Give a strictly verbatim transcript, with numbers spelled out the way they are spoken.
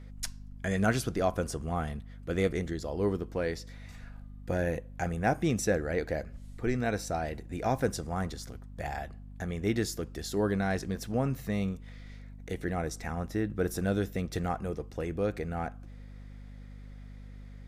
And then not just with the offensive line, but they have injuries all over the place. But, I mean, that being said, right, okay, putting that aside, the offensive line just looked bad. I mean, they just look disorganized. I mean, it's one thing if you're not as talented, but it's another thing to not know the playbook and not